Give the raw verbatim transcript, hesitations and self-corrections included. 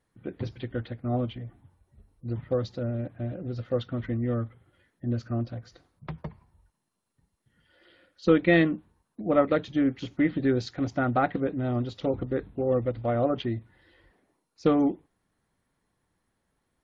this particular technology. The first, uh, uh, it was the first country in Europe in this context. So again, what I would like to do, just briefly do, is kind of stand back a bit now and just talk a bit more about the biology. So